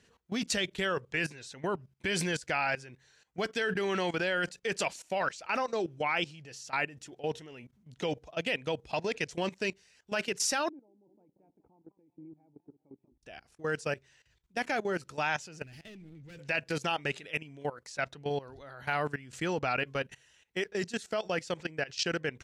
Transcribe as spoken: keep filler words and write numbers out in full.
we take care of business, and we're business guys, and what they're doing over there, it's it's a farce. I don't know why he decided to ultimately go, again, go public. It's one thing, like it sounded almost like that's a conversation you have with your coaching staff, where it's like, that guy wears glasses, and, and that does not make it any more acceptable or, or however you feel about it, but it, it just felt like something that should have been